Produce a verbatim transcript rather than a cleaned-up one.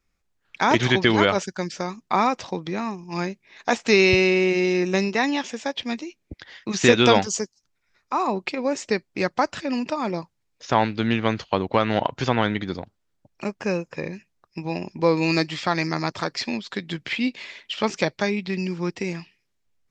Ah, Et tout trop était bien ouvert. quand c'est comme ça. Ah, trop bien, ouais. Ah, c'était l'année dernière, c'est ça, tu m'as dit? Ou C'était il y a deux septembre ans. de cette... Ah, ok, ouais, c'était il n'y a pas très longtemps alors. C'était en deux mille vingt-trois, donc ouais, non, plus un an et demi que deux ans. Ok, ok. Bon, bon, on a dû faire les mêmes attractions parce que depuis, je pense qu'il n'y a pas eu de nouveautés, hein.